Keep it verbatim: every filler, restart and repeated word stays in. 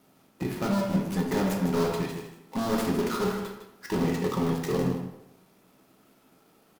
Die Fakten sind ganz eindeutig, und was sie betrifft, stimme ich der Kommission.